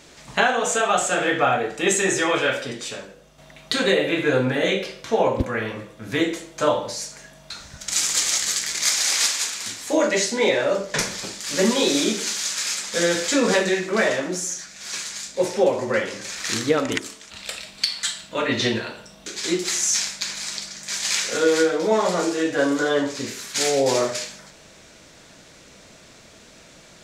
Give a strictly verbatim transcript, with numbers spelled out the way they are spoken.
Hello, servus everybody, this is József Kitchen. Today we will make pork brain with toast. For this meal we need uh, two hundred grams of pork brain. Yummy. Original. It's uh, one hundred ninety-four